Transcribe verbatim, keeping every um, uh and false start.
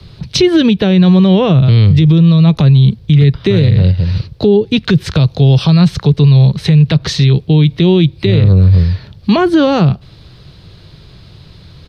地図みたいなものは自分の中に入れて、うんはいはいはい、こういくつかこう話すことの選択肢を置いておいて、まずは